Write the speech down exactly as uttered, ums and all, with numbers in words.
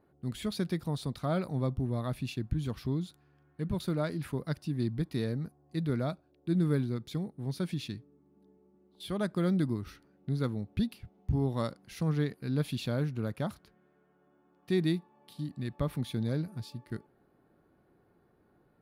Donc sur cet écran central, on va pouvoir afficher plusieurs choses. Et pour cela, il faut activer B T M et de là, de nouvelles options vont s'afficher. Sur la colonne de gauche, nous avons Pic pour changer l'affichage de la carte, T D qui n'est pas fonctionnel, ainsi que